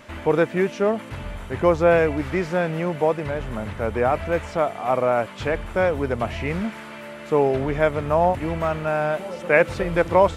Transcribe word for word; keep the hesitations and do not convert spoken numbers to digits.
For the future, because uh, with this uh, new body measurement, uh, the athletes uh, are uh, checked uh, with a machine, so we have no human uh, steps in the process.